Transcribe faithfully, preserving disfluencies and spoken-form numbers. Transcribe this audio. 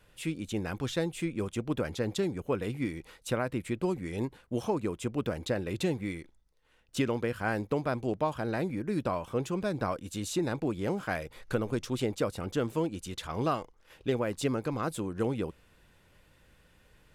区以及南部山区有局部短暂阵雨或雷雨，其他地区多云，午后有局部短暂雷阵雨。基隆北海岸东半部包含兰屿、绿岛、恒春半岛以及西南部沿海可能会出现较强阵风以及长浪。另外，金门跟马祖仍有